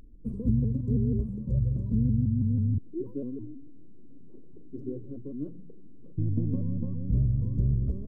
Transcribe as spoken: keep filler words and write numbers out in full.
Was there a cap on that?